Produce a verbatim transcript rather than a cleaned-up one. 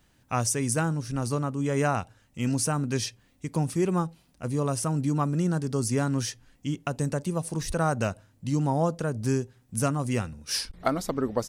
Há seis anos, na zona do Iaiá, em Moçambique, e confirma a violação de uma menina de doze anos e a tentativa frustrada de uma outra de dezanove anos. A nossa preocupação